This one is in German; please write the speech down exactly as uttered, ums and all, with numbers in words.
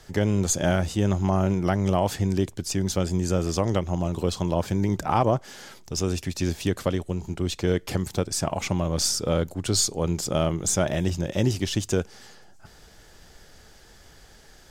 gönnen, dass er hier nochmal einen langen Lauf hinlegt, beziehungsweise in dieser Saison dann nochmal einen größeren Lauf hinlegt. Aber dass er sich durch diese vier Quali-Runden durchgekämpft hat, ist ja auch schon mal was äh, Gutes und ähm, ist ja ähnlich, eine ähnliche Geschichte.